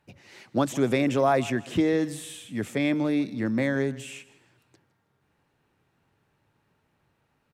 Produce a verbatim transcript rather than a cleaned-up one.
wants to evangelize your kids, your family, your marriage.